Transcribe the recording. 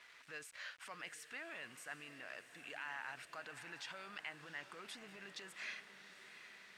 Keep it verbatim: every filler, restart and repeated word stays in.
this from experience. I mean, I, I've got a village home, and when I go to the villages,